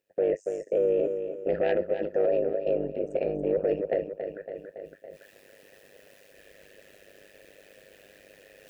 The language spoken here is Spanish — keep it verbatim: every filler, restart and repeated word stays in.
pues eh, mejorar un poquito en, en, en dibujo digital.